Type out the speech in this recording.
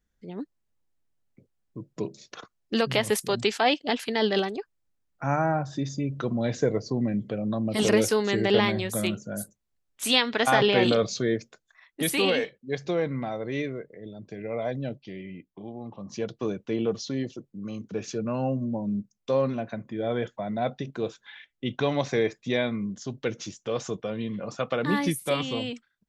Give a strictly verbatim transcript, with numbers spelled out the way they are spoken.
¿Se llama? Pu- Lo que hace No sé. Spotify al final del año. Ah, sí, sí, como ese resumen, pero no me El acuerdo resumen del año, específicamente cuándo sí. sea. Siempre Ah, sale ahí. Taylor Swift. Yo Sí. estuve, yo estuve en Madrid el anterior año que hubo un concierto de Taylor Swift. Me impresionó un montón la cantidad de fanáticos y cómo se vestían súper chistoso también. O sea, para mí Ay, chistoso. sí.